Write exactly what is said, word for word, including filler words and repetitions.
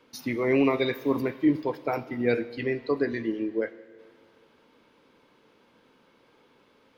È una delle forme più importanti di arricchimento delle lingue.